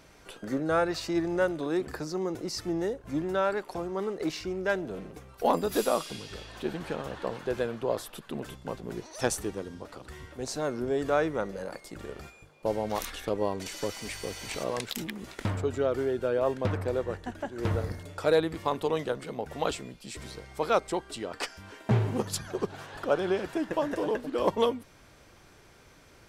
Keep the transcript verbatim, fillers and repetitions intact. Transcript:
Gülnare şiirinden dolayı kızımın ismini Gülnare koymanın eşiğinden döndüm. O anda dede aklıma geldi. Dedim ki tamam, dedenin duası tuttu mu tutmadı mı bir test edelim bakalım. Mesela Rüveyda'yı ben merak ediyorum. Babama kitabı almış, bakmış bakmış, ağlamış. Çocuğa Rüveyda'yı almadık, hele bak gitti Rüveyda. Kareli bir pantolon gelmiş ama kumaşı müthiş güzel. Fakat çok ciyak. Kareli etek pantolon falan olan.